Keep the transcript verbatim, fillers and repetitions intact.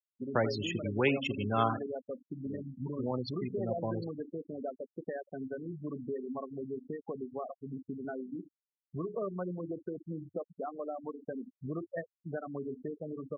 prices should be weight, should be not. One is creeping up on us. Groupe A Mali moo jël fee Tunisie topp ci Angola Mauritanie. Groupe F Ghana moo jël fee Cameroun topp